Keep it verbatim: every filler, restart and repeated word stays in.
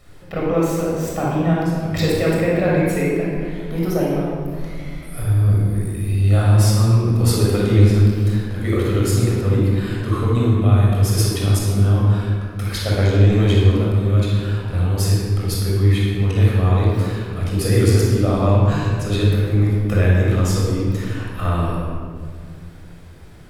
Problém se staví na křesťanské tradici, tak mě to zajímá. Já sám po sobě tvrdím, že jsem takový ortodoxní katolík. Duchovní hudba je prostě součástí mého takřka každodenního života, poněvadž ráno si prospěvuji všechny možné chvály a tím se i rozespívával, což je takový trénink hlasový. A